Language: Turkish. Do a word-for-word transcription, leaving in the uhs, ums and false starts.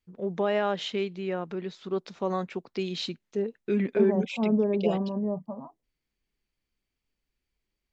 O bayağı şeydi ya, böyle suratı falan çok değişikti. Öl Evet, ölmüştü sonra gibi böyle gerçekten. canlanıyor falan.